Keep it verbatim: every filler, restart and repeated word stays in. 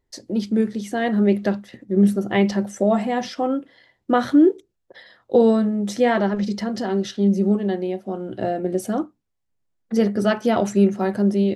nicht möglich sein. Haben wir gedacht, wir müssen das einen Tag vorher schon machen. Und ja, da habe ich die Tante angeschrieben, sie wohnt in der Nähe von äh, Melissa. Sie hat gesagt, ja, auf jeden Fall kann sie